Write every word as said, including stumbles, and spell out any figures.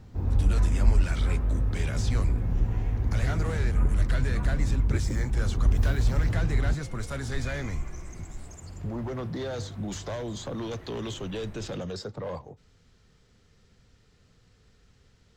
Diríamos la recuperación. Alejandro Eder, el alcalde de Cali, es el presidente de su capital. Señor alcalde, gracias por estar en seis A M. Muy buenos días, Gustavo. Un saludo a todos los oyentes, a la mesa de trabajo.